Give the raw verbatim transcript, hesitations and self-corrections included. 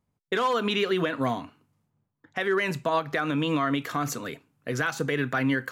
It all immediately went wrong. Heavy rains bogged down the Ming army constantly, exacerbated by near